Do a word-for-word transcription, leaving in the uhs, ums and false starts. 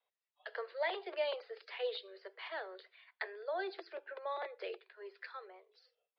A complaint against the station was upheld, and Lloyd was reprimanded for his comments.